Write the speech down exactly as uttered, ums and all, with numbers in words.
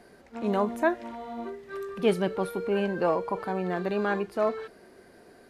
Inovca, kde sme postúpili do Kokavy nad Rímavicou.